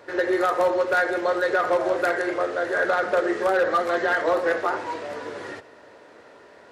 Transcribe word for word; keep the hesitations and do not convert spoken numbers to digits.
जिंदगी का खौफ होता है कि मरने का खौफ होता है, कहीं मर न जाए, रास्ता विश्वास भाग न जाए, बहुत है पास।